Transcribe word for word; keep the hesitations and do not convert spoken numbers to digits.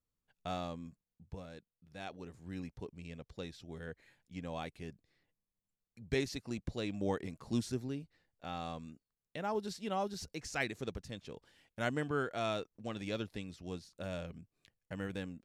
Um, but that would have really put me in a place where, you know, I could basically play more inclusively. Um, and I was just, you know, I was just excited for the potential. And I remember uh, one of the other things was um, I remember them